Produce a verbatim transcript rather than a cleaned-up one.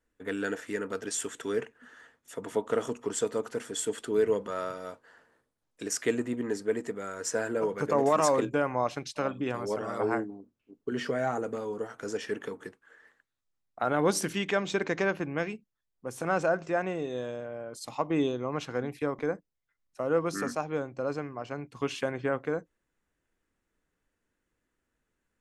المجال اللي انا فيه انا بدرس سوفت وير، فبفكر اخد كورسات اكتر في السوفت وير، وابقى السكيل دي بالنسبه لي تبقى سهله، وابقى جامد في تطورها السكيل. قدام عشان تشتغل اه بيها مثلا اطورها، ولا حاجة. او كل شويه على بقى واروح كذا شركه وكده. انا بص في كام شركة كده في دماغي، بس انا سألت يعني آه، صحابي اللي هم شغالين فيها وكده، فقالوا لي بص يا مم. صاحبي انت لازم عشان تخش يعني فيها وكده